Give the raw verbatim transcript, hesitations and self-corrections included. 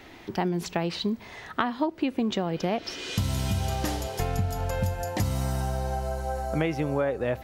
demonstration. I hope you've enjoyed it. Amazing work there.